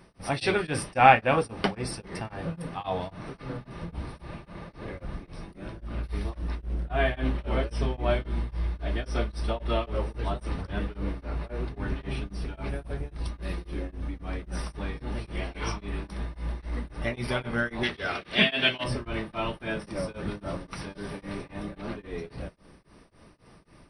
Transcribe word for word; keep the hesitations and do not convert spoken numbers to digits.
I should have just died. That was a waste of time. Oh well. Alright, and so I, I guess I've just helped out with lots of random coordination stuff. And be my slave as needed. And he's done a very good job. And I'm also running Final Fantasy seven on Saturday and Monday.